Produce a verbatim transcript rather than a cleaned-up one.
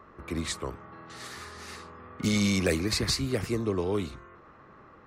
Cristo. Y la Iglesia sigue haciéndolo hoy.